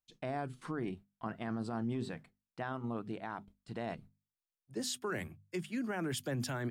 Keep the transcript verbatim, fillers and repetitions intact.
ad-free on Amazon Music. Download the app today. This spring, if you'd rather spend time